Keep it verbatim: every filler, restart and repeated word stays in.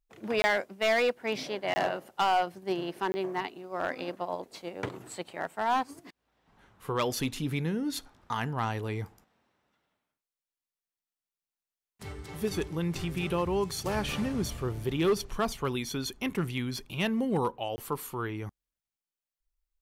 we are very appreciative of the funding that you were able to secure for us. For L C T V News, I'm Riley. Visit lin t v dot org slash news for videos, press releases, interviews, and more, all for free.